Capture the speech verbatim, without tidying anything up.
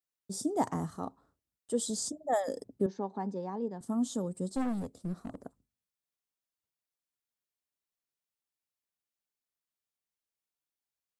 新的爱好，就是新的，比如说缓解压力的方式，我觉得这样也挺好的。